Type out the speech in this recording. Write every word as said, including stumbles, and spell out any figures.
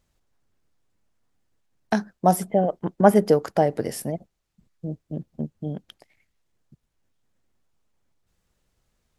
あ、混ぜて、混ぜておくタイプですね。うんうんうんうん。